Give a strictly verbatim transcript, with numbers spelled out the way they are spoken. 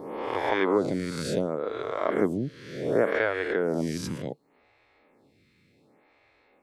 rendez-vous avec un musicien euh, après vous, et après avec euh, un musicien.